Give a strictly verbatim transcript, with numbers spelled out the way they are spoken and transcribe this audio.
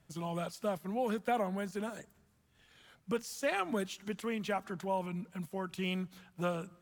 and all that stuff, and we'll hit that on Wednesday night. But sandwiched between chapter twelve and, and fourteen, the